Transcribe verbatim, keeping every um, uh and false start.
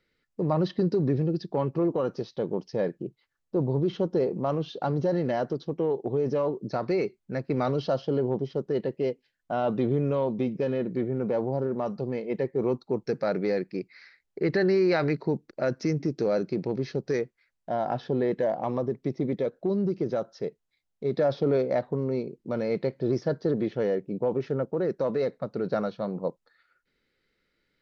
তো মানুষ কিন্তু বিভিন্ন কিছু কন্ট্রোল করার চেষ্টা করছে আর কি। তো ভবিষ্যতে মানুষ, আমি জানি না এত ছোট হয়ে যাওয়া যাবে, নাকি মানুষ আসলে ভবিষ্যতে এটাকে আহ বিভিন্ন বিজ্ঞানের বিভিন্ন ব্যবহারের মাধ্যমে এটাকে রোধ করতে পারবে আর কি। এটা নিয়েই আমি খুব আহ, চিন্তিত আর কি। ভবিষ্যতে আহ, আসলে এটা আমাদের পৃথিবীটা কোন দিকে যাচ্ছে, এটা আসলে এখনই, মানে এটা একটা রিসার্চের বিষয় আর কি, গবেষণা করে তবে একমাত্র জানা সম্ভব।